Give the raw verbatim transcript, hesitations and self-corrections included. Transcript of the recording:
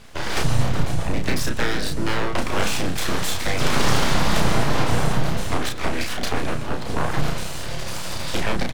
And he thinks that there is no question to explain what was punished for the world. He had to